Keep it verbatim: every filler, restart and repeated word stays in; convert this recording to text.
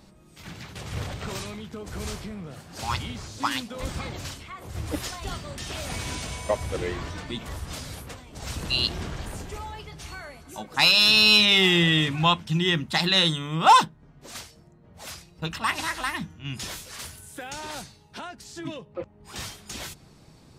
ก๊อปเลยนี่โอเคมอบชนิดใจเลยอยู่เฮ้ยคล้ายคล้ายคล้าย